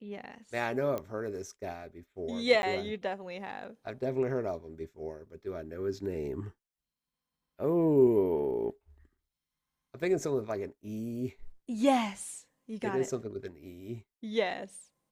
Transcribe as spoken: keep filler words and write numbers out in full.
Yes. Man, I know I've heard of this guy before. Yeah, I, you definitely have. I've definitely heard of him before, but do I know his name? Oh, I'm thinking something with like an E. Yes, you got it. It is something with an E. Yes.